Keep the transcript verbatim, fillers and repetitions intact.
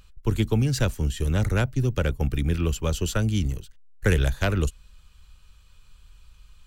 porque comienza a funcionar rápido para comprimir los vasos sanguíneos, relajar los